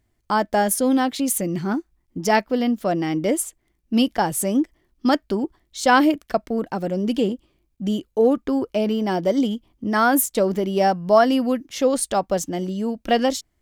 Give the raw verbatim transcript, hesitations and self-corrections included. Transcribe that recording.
ಆತ Sonakshi Sinha, Jacqueline Fernandes, Micah Singh ಮತ್ತು ಶಾಹಿದ್ ಕಪೂರ್ ಅವರೊಂದಿಗೆ the O to ಎರೀನಾದಲ್ಲಿ Naaz ಚೌಧರಿಯ Bollywood ಶೋಸ್ಟಾಪರ್ಸ್‌ನಲ್ಲಿಯೂ ಪ್ರದರ್ಶಿಸಿದರು.